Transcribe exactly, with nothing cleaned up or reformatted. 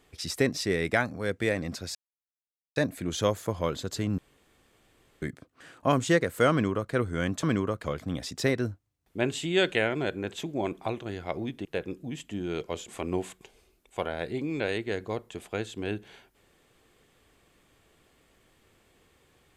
eksistensserie i gang, hvor jeg beder en interessant filosof forholde sig til en løb. Og om cirka fyrre minutter kan du høre en to minutter tolkning af citatet. Man siger gerne, at naturen aldrig har uddelt, at den udstyrede os fornuft, for der er ingen, der ikke er godt tilfreds med,